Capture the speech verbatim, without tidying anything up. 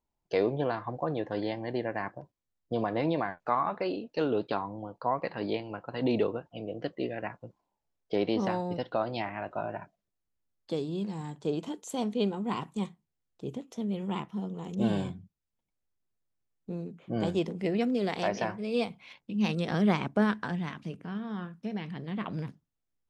kiểu như là không có nhiều thời gian để đi ra rạp á. Nhưng mà nếu như mà có cái cái lựa chọn mà có cái thời gian mà có thể đi được á, em vẫn thích đi ra rạp hơn. Chị thì sao? Chị Ờ, thích coi ở nhà hay là coi ở rạp? chị là chị thích xem phim ở rạp nha. Chị thích xem phim ở rạp hơn là ở nhà. Ừ. Ừ. Tại Ừ. vì kiểu giống như là Tại em em sao? thấy á, chẳng hạn như ở rạp á, ở rạp thì có cái màn hình nó rộng nè,